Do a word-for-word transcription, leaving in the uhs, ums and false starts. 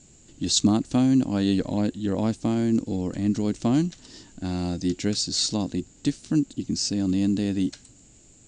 your smartphone, that is your iPhone or Android phone. Uh, the address is slightly different. You can see on the end there the